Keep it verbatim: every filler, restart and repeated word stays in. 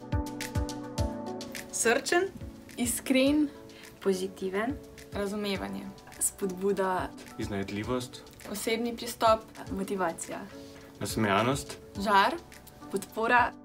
Srčen, iskren, pozitiven, razumevanje, spodbuda, iznajdljivost, osebni pristop, motivacija, nasmejanost, žar, podpora.